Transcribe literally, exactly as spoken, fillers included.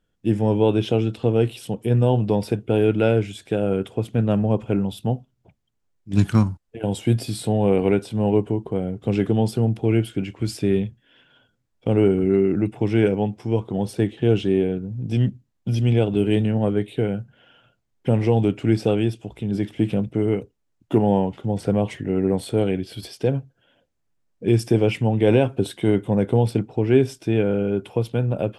Ils vont avoir des charges de travail qui sont énormes dans cette période-là, jusqu'à euh, trois semaines, un mois après le lancement. D'accord. Et ensuite, ils sont euh, relativement au repos, quoi. Quand j'ai commencé mon projet, parce que du coup, c'est... Enfin, le, le, le projet, avant de pouvoir commencer à écrire, j'ai euh, dix mi- dix milliards de réunions avec euh, plein de gens de tous les services pour qu'ils nous expliquent un peu comment, comment ça marche, le, le lanceur et les sous-systèmes. Et c'était vachement galère parce que quand on a commencé le projet, c'était euh, trois semaines après